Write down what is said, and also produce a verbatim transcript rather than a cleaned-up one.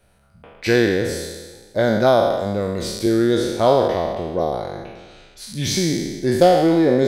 J S end up in a mysterious helicopter ride. You see, is that really a